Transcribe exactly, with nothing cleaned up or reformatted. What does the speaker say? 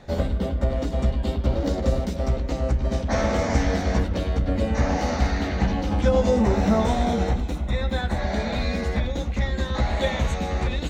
Going home, and that's me still cannot rest.